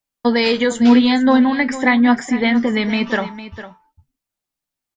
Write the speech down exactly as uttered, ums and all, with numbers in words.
uno de ellos muriendo en un extraño accidente de metro.